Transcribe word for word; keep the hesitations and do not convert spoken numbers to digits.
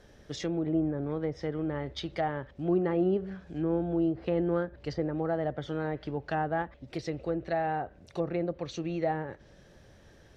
Cuestión muy linda, ¿no? De ser una chica muy naive, no muy ingenua, que se enamora de la persona equivocada y que se encuentra corriendo por su vida.